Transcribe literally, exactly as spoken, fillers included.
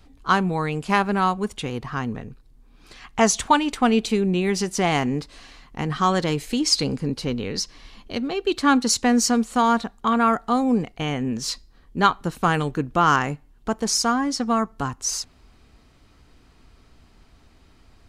I'm Maureen Cavanaugh with Jade Hindman. As twenty twenty-two nears its end and holiday feasting continues, it may be time to spend some thought on our own ends. Not the final goodbye, but the size of our butts.